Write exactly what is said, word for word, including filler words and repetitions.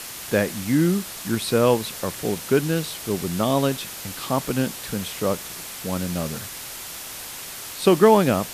that you yourselves are full of goodness, filled with knowledge, and competent to instruct one another. So growing up,